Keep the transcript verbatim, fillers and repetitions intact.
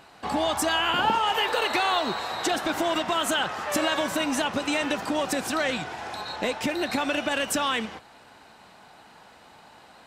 Quarter, oh, they've got a goal just before the buzzer to level things up at the end of quarter three. It couldn't have come at a better time.